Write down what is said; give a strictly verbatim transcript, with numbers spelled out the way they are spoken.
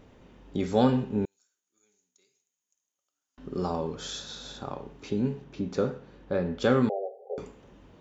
Yvonne Ng Uhde, Law Shau Ping Peter, and Jeremiah Choy.